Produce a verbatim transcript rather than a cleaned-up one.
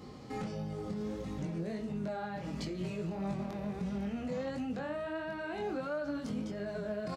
Goodbye to you, goodbye, Rosita.